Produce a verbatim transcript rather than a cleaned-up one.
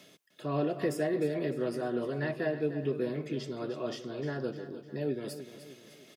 تا حالا پسری بهم ابراز علاقه نکرده بود و بهم پیشنهاد آشنایی نداده بود. نمیدونستم